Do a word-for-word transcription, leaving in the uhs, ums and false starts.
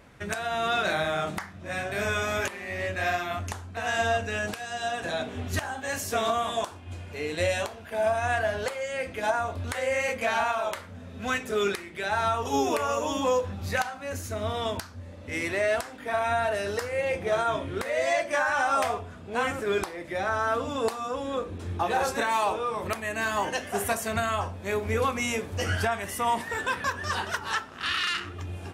Jamerson, ele é um cara legal, legal, muito legal. Uou, uou, Jamerson, ele é um cara legal, legal, muito legal. Uou, alto astral, fenomenal, sensacional, meu, meu amigo, Jamerson.